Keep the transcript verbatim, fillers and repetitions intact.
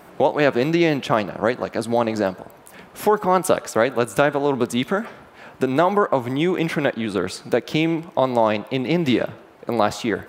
Well, we have India and China, right? Like as one example. For context, right? Let's dive a little bit deeper. The number of new internet users that came online in India in last year